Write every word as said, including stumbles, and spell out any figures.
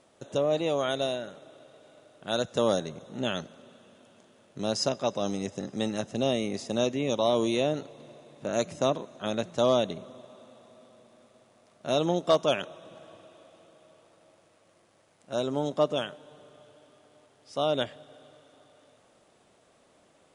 التوالي أو على على التوالي. نعم، ما سقط من من أثناء إسناده راويان فأكثر على التوالي. المنقطع المنقطع صالح